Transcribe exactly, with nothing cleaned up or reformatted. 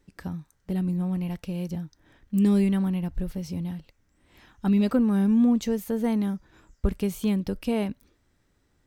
de la misma manera que ella, no de una manera profesional. A mí me conmueve mucho esta escena porque siento que